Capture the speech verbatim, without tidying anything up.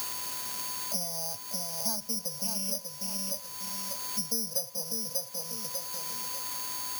Eh, eh, kanske inte bidra så mycket, bidra så mycket.